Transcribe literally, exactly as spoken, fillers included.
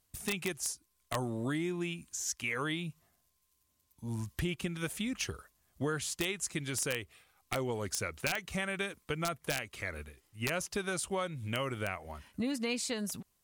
think it's a really scary peek into the future where states can just say, I will accept that candidate, but not that candidate. Yes to this one, no to that one. News Nation's